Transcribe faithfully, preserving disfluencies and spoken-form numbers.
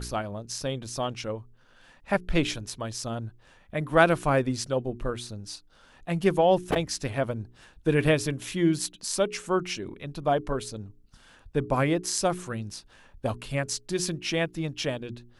broke silence, saying to Sancho, "Have patience, my son, and gratify these noble persons, and give all thanks to heaven that it has infused such virtue into thy person, that by its sufferings thou canst disenchant the enchanted,